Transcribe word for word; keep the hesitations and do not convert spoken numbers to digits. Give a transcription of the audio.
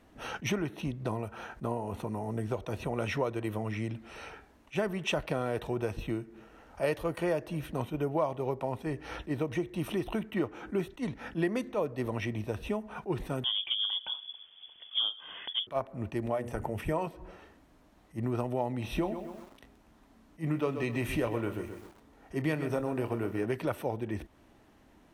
Je le cite dans, le, dans son exhortation, la joie de l'Évangile. J'invite chacun à être audacieux, à être créatif dans ce devoir de repenser les objectifs, les structures, le style, les méthodes d'évangélisation au sein de... Le pape nous témoigne sa confiance, il nous envoie en mission, il nous donne des défis à relever. Eh bien, nous allons les relever avec la force de l'Esprit.